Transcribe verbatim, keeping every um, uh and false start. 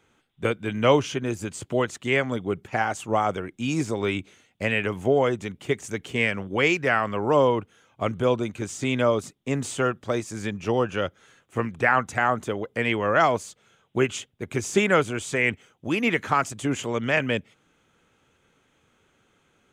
the, the notion is that sports gambling would pass rather easily, and it avoids and kicks the can way down the road on building casinos, insert places in Georgia from downtown to anywhere else, which the casinos are saying, we need a constitutional amendment.